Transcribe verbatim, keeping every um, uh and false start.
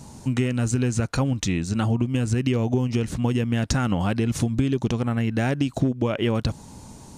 Bunge na zile za kaunti zinahudumia zaidi ya wagonjwa elfu moja mia tano hadi elfu mbili kutokana na idadi kubwa ya wata